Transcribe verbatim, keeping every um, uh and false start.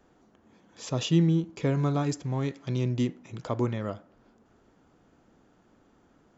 Sashimi Caramelized Maui Onion Dip and Carbonara